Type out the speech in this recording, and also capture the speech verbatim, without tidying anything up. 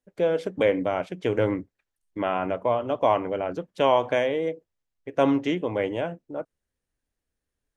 cái sức bền và sức chịu đựng, mà nó còn nó còn gọi là giúp cho cái cái tâm trí của mình nhá, nó